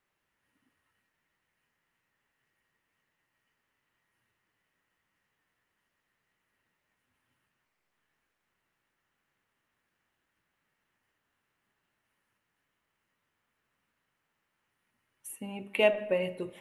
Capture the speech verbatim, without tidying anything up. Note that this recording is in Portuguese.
Sim, porque é perto.